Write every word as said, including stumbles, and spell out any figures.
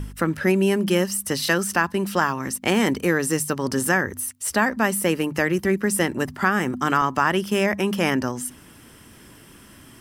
From premium gifts to show-stopping flowers and irresistible desserts, start by saving thirty-three percent with Prime on all body care and candles.